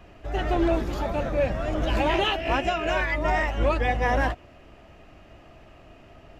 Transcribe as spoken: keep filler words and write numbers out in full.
आ जाओ ना।